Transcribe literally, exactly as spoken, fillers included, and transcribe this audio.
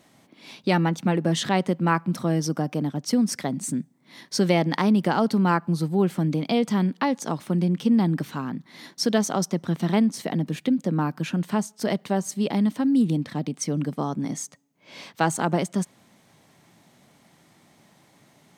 Ja, manchmal überschreitet Markentreue sogar Generationsgrenzen. So werden einige Automarken sowohl von den Eltern als auch von den Kindern gefahren, sodass aus der Präferenz für eine bestimmte Marke schon fast so etwas wie eine Familientradition geworden ist. Was aber ist das